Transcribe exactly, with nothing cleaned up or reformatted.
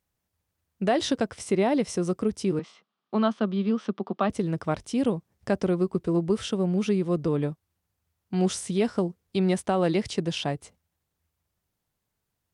Дальше, как в сериале, все закрутилось. У нас объявился покупатель на квартиру, который выкупил у бывшего мужа его долю. Муж съехал, и мне стало легче дышать.